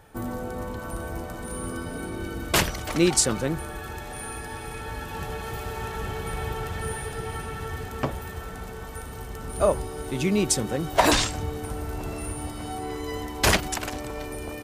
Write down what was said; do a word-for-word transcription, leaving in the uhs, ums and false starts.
Need something? Oh, did you need something?